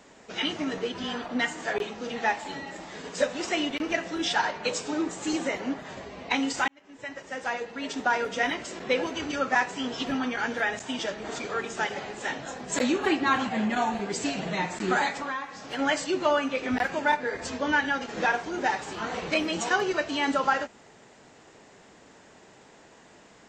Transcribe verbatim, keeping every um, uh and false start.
anything that they deem necessary, including vaccines. So if you say you didn't get a flu shot, it's flu season, and you sign the consent that says I agree to Biogenics, they will give you a vaccine even when you're under anesthesia because you already signed the consent. So you might not even know you received the vaccine, correct. Is that correct? Unless you go and get your medical records, you will not know that you got a flu vaccine. They may tell you at the end, oh, by the way,